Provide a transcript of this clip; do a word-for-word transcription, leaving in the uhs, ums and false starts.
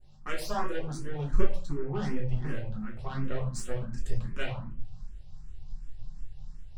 I saw that it was nearly hooked to a ring at the end, and I climbed up and started to take it down.